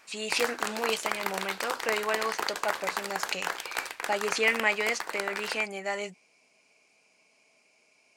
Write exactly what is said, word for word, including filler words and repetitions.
Sí, sí es muy extraño el momento, pero igual luego se topa personas que fallecieron mayores, pero eligen edades